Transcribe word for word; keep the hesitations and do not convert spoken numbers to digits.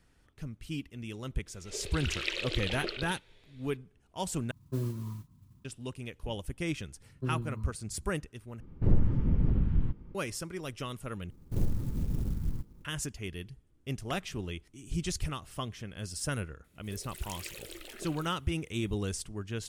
compete in the Olympics as a sprinter. Okay, that that would also not just looking at qualifications. How can a person sprint if one way somebody like John Fetterman, incapacitated intellectually, he just cannot function as a senator. I mean, it's not possible. So we're not being ableist. We're just